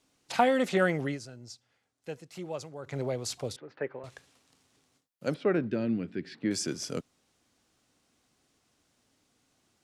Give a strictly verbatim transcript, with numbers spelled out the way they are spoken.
Tired of hearing reasons that the tea wasn't working the way it was supposed to. Let's take a look. I'm sort of done with excuses.